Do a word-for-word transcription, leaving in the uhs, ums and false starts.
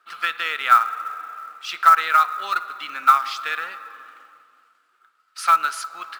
vederea și care era orb din naștere, s-a născut